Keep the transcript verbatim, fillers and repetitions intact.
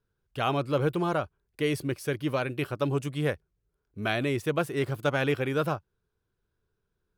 کیا مطلب ہے تمہارا کہ اس مکسر کی وارنٹی ختم ہو چکی ہے؟ میں نے اسے بس ایک ہفتہ پہلے ہی خریدا تھا!